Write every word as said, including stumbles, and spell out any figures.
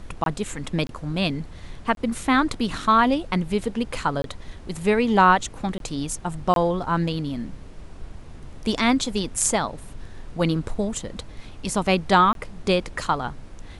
by different medical men, have been found to be highly and vividly coloured with very large quantities of bole armenian. The anchovy itself, when imported, is of a dark, dead colour,